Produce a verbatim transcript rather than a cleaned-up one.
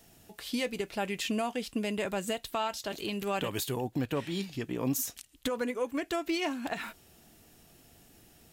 Hier wie die Plattdütschen Nachrichten, wenn der übersetzt wird, dass ihn dort... Da bist du auch mit dabei, hier bei uns. Da bin ich auch mit dabei.